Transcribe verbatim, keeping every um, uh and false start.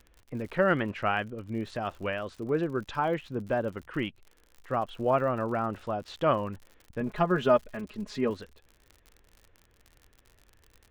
In the Currumin tribe of New South Wales, the wizard retires to the bed of a creek, drops water on a round flat stone, then covers up and conceals it.